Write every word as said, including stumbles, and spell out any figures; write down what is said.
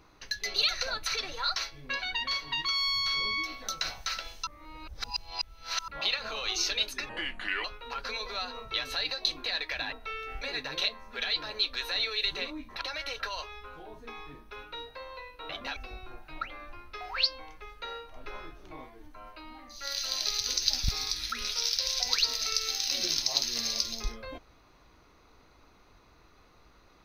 ミラフを作るよ。ピラフを一緒に作っていくよ。パクモグは野菜が切ってあるから、炒めるだけ。フライパンに具材を入れて炒めていこう。炒め